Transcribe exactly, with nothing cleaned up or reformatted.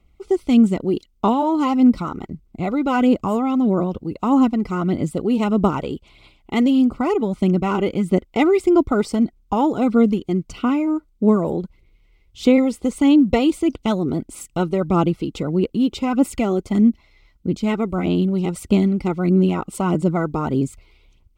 of the things that we all have in common, everybody all around the world, we all have in common is that we have a body. And the incredible thing about it is that every single person all over the entire world shares the same basic elements of their body feature. We each have a skeleton, we each have a brain, we have skin covering the outsides of our bodies.